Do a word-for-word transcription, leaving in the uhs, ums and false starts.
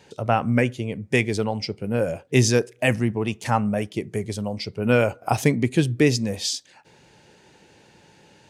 about making it big as an entrepreneur is that everybody can make it big as an entrepreneur. I think because business